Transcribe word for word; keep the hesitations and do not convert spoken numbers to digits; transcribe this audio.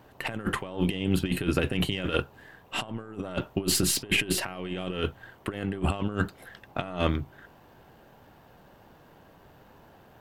ten or twelve games because I think he had a Hummer that was suspicious how he got a brand new Hummer. Um,